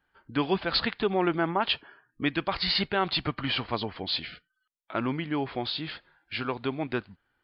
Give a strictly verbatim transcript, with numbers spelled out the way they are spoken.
de refaire strictement le même match, mais de participer un petit peu plus sur phase offensive. À nos milieux offensifs, je leur demande d'être